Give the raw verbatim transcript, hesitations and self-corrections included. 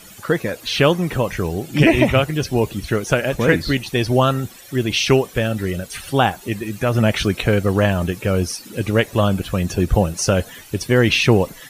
cricket. Sheldon Cottrell, yeah. if I can just walk you through it. So at Trent Bridge, there's one really short boundary and it's flat. It, it doesn't actually curve around. It goes a direct line between two points. So it's very short.